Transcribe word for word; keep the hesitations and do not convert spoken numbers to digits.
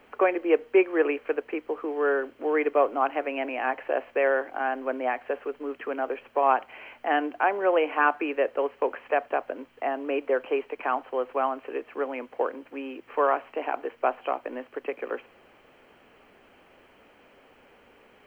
It's going to be a big relief for the people who were worried about not having any access there and when the access was moved to another spot. And I'm really happy that those folks stepped up and, and made their case to council as well and said it's really important we for us to have this bus stop in this particular